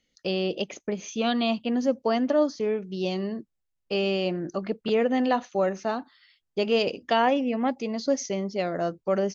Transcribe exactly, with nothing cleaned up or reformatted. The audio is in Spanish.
eh, expresiones que no se pueden traducir bien, em, o que pierden la fuerza, ya que cada idioma tiene su esencia, ¿verdad? Por